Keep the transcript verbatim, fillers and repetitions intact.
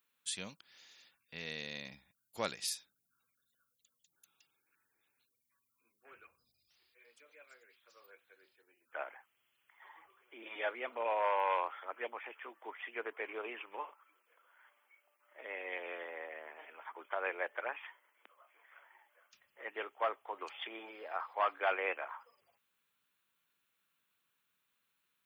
Eh, ¿Cuál es? Bueno, eh, yo había regresado del servicio militar y habíamos habíamos hecho un cursillo de periodismo eh, en la Facultad de Letras, en el cual conocí a Juan Galera.